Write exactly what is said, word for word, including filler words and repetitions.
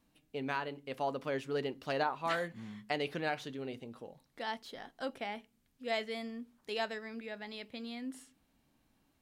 in Madden if all the players really didn't play that hard mm. and they couldn't actually do anything cool. Gotcha. Okay. You guys in the other room, do you have any opinions?